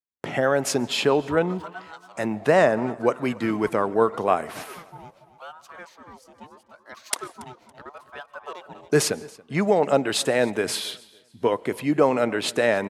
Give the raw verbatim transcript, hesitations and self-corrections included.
parents and children, and then what we do with our work life. Listen, you won't understand this book if you don't understand